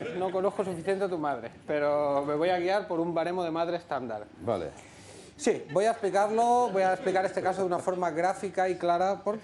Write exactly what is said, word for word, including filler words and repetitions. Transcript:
No conozco suficiente a tu madre, pero me voy a guiar por un baremo de madre estándar. Vale. Sí, voy a explicarlo, voy a explicar este caso de una forma gráfica y clara porque